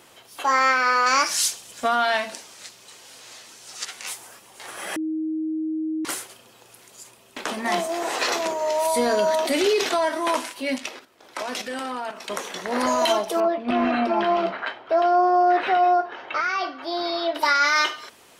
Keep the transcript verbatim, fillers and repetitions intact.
Five. Five. Целых три коробки подарков. Вау, как много. Один, два,